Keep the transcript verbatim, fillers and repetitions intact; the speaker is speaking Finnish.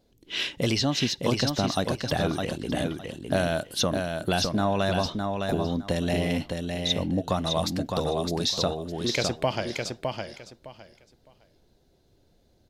Eli se on siis Eli oikeastaan, siis aika, oikeastaan täydellinen. aika täydellinen. Öö, se on öö, läsnä oleva, läsnä oleva kuuntelee, kuuntelee, se on mukana lasten touhuissa. Mikä se pahe? Mikä se pahe? Mikä se pahe?